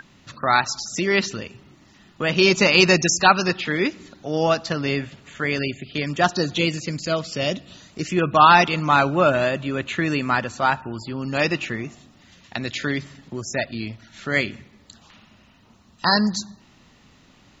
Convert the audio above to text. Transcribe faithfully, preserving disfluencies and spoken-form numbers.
of Christ seriously. We're here to either discover the truth or to live freely for him. Just as Jesus himself said, if you abide in my word, you are truly my disciples. You will know the truth, and the truth will set you free. And